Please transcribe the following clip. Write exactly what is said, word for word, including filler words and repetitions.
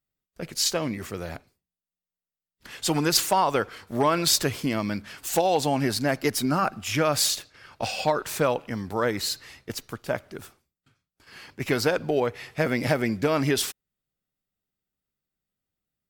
They could stone you for that. So when this father runs to him and falls on his neck, it's not just a heartfelt embrace, it's protective. Because that boy, having, having done his